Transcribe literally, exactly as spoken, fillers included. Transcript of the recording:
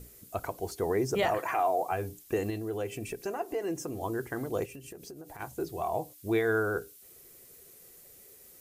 a couple stories about yeah. how I've been in relationships, and I've been in some longer term relationships in the past as well, where